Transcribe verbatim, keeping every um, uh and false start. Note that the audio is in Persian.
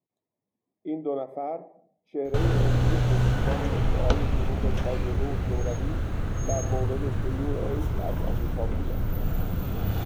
این دو نفر چهره در مورد شیوع ایدز در آمریکا بودند.